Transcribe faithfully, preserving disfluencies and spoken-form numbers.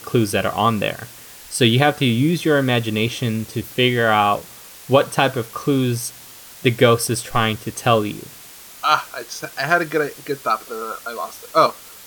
clues that are on there. So you have to use your imagination to figure out what type of clues the ghost is trying to tell you. Ah, I just I had a good good thought, but then I lost it. Oh,